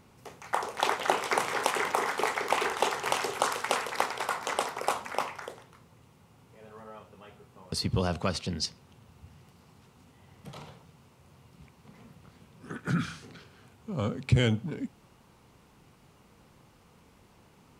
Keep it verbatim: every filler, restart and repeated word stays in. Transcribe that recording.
Most people have questions. Uh, can